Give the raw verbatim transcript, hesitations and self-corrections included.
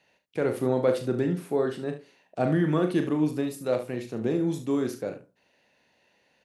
Cara, foi uma batida bem forte, né? A minha irmã quebrou os dentes da frente também, os dois, cara.